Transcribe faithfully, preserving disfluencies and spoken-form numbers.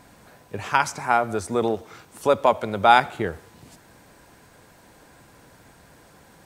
It has to have this little flip up in the back here.